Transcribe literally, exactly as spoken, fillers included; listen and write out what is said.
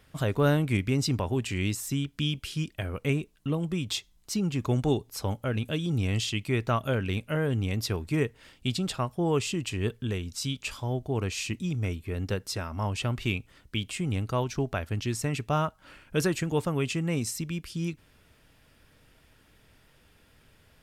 海关与边境保护局 C B P L A Long Beach 近日公布，从二零二一年十月到二零二二年九月，已经查获市值累积超过了十亿美元的假冒商品，比去年高出 百分之三十八。 而在全国范围之内， C B P